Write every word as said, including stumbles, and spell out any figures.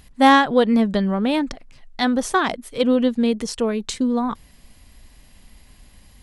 That wouldn't have been romantic, and besides, it would have made the story too long.